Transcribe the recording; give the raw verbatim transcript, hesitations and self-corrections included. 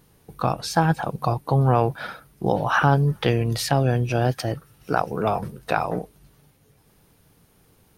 角沙頭角公路禾坑段收養左一隻流浪狗